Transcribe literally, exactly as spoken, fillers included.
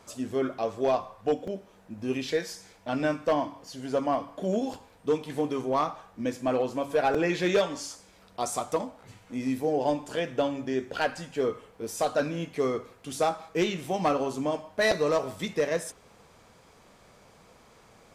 qui veulent avoir beaucoup de richesses en un temps suffisamment court, donc ils vont devoir, mais malheureusement, faire allégeance à Satan. Ils vont rentrer dans des pratiques euh, sataniques, euh, tout ça, et ils vont malheureusement perdre leur vie terrestre.